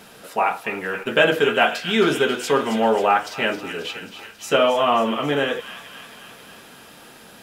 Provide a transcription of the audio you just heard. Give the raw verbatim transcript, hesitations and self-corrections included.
flat finger. The benefit of that to you is that it's sort of a more relaxed hand position. So um, I'm going to